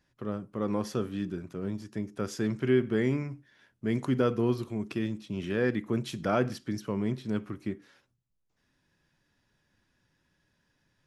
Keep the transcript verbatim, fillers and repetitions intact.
para para nossa vida. Então a gente tem que estar sempre bem bem cuidadoso com o que a gente ingere, quantidades principalmente, né? Porque